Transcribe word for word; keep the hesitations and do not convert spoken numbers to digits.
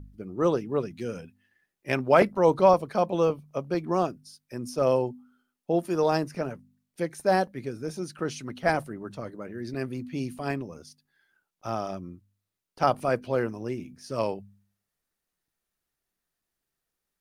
been really, really good. And White broke off a couple of, of big runs. And so hopefully the Lions kind of fix that, because this is Christian McCaffrey we're talking about here. He's an M V P finalist, um, top five player in the league. So